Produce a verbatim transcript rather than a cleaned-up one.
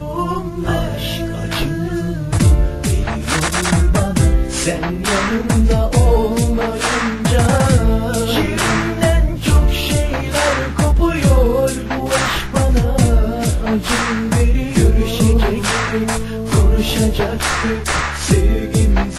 Aşk acım veriyor bana, sen yanımda olmayınca içimden çok şeyler kopuyor. Bu aşk bana acım veriyor. Görüşecektik, konuşacaktık, sevgimiz